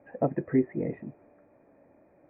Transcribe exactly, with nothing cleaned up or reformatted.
of depreciation.